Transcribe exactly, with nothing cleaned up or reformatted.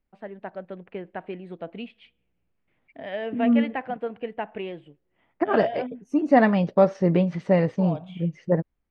passarinho tá cantando porque ele tá feliz ou tá triste? É, vai que ele Hum, tá cantando porque ele tá preso. Cara, é, É, sinceramente, posso ser bem sincera, assim? pode. Bem sincera.